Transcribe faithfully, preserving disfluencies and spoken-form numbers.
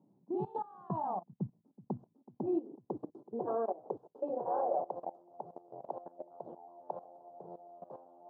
Denial. Denial. Denial.